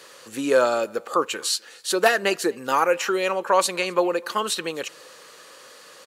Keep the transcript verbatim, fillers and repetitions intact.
via the purchase. So that makes it not a true Animal Crossing game, but when it comes to being a